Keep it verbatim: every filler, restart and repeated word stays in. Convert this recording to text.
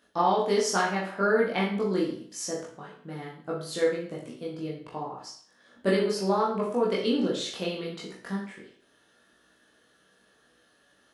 "All this I have heard and believed," said the white man, observing that the Indian paused. "But it was long before the English came into the country."